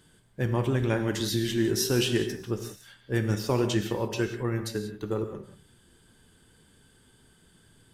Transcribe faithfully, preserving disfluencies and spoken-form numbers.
A modeling language is usually associated with a methodology for object-oriented development.